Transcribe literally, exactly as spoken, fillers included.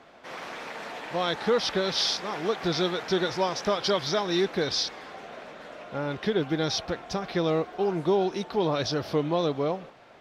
by Kurskas. That looked as if it took its last touch off Zaliukas, and could have been a spectacular own goal equaliser for Motherwell.